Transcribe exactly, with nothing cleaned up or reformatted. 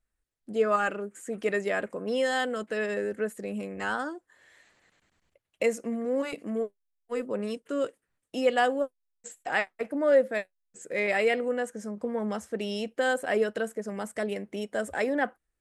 llevar, si quieres llevar comida, no te restringen nada. Es muy, muy, muy bonito. Y el agua, es- hay, hay como diferentes, eh, hay algunas que son como más fritas, hay otras que son más calientitas. Hay una